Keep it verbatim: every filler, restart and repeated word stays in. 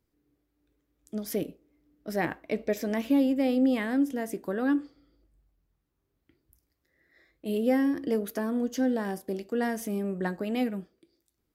no sé, o sea, el personaje ahí de Amy Adams, la psicóloga, ella le gustaban mucho las películas en blanco y negro.